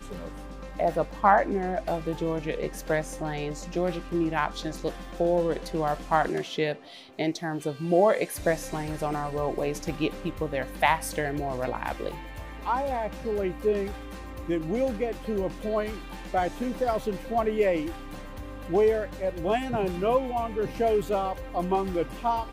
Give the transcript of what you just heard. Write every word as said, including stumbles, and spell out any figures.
As a partner of the Georgia Express Lanes, Georgia Commute Options look forward to our partnership in terms of more express lanes on our roadways to get people there faster and more reliably. I actually think that we'll get to a point by two thousand twenty-eight where Atlanta no longer shows up among the top